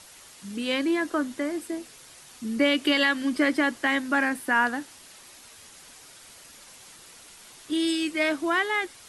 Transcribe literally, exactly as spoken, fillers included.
Viene y acontece de que la muchacha está embarazada y dejó a la